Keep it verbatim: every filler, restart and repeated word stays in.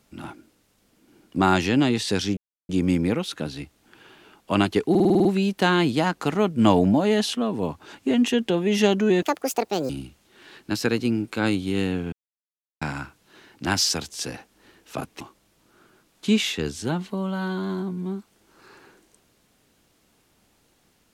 No. Má žena, je se řídí mými rozkazy. Ona tě uvítá jak rodnou, moje slovo, jenže to vyžaduje kapku strpení. Na sredinka je na srdce, Fatmo. Tiše zavolám.